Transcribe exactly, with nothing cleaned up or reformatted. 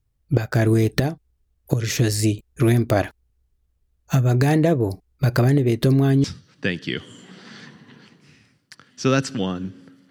bakarweta orushozi rw'empara. Abaganda bo bakaba nibeeta omwanya. Thank you. So that's one.